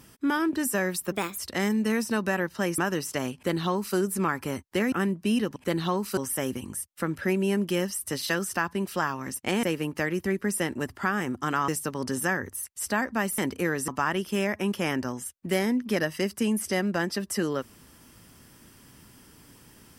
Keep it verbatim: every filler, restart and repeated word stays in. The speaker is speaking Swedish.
Mom deserves the best, and there's no better place Mother's Day than Whole Foods Market. They're unbeatable than Whole Foods savings. From premium gifts to show-stopping flowers and saving thirty-three percent with Prime on all irresistible desserts. Start by Scent Irresistible Body Care and Candles. Then get a fifteen stem bunch of tulips.